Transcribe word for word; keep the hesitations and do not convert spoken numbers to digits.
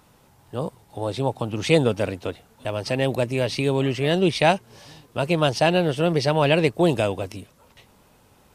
¿no? Como decimos, construyendo territorio. La manzana educativa sigue evolucionando y ya, más que manzana, nosotros empezamos a hablar de cuenca educativa.